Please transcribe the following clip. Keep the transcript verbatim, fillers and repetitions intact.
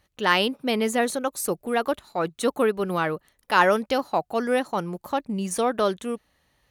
client মেনেজাৰজনক চকুৰ আগত সহ্য কৰিব নোৱাৰো কাৰণ তেওঁ সকলোৰে সন্মুখত নিজৰ দলটোৰ